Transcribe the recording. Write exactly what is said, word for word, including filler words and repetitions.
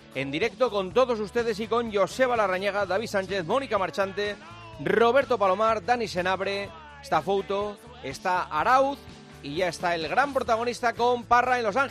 en directo con todos ustedes y con Joseba Larrañaga, David Sánchez, Mónica Marchante, Roberto Palomar, Dani Senabre, está Fouto, está Arauz y ya está el gran protagonista con Parra en Los Ángeles.